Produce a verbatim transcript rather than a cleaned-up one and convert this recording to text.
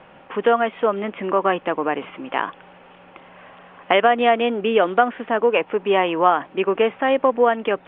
부정할 수 없는 증거가 있다고 말했습니다. 알바니아는 미 연방수사국 에프비아이와 미국의 사이버 보안 기업